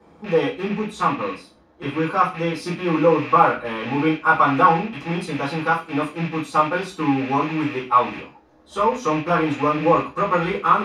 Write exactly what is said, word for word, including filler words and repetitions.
the input samples. If we have the C P U load bar uh, moving up and down, it means it doesn't have enough input samples to work with the audio. So some plugins won't work properly and